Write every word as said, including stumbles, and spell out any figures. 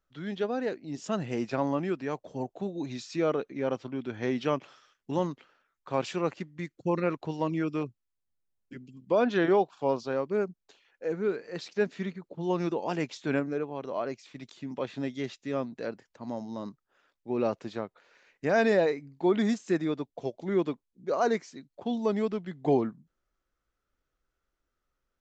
Duyunca var ya insan heyecanlanıyordu ya. Korku hissi yar- yaratılıyordu. Heyecan. Ulan karşı rakip bir korner kullanıyordu. E, Bence yok fazla ya. Böyle, e, böyle eskiden friki kullanıyordu. Alex dönemleri vardı. Alex frikin başına geçtiği an derdik tamam ulan gol atacak. Yani e, golü hissediyorduk, kokluyorduk. Bir Alex kullanıyordu bir gol.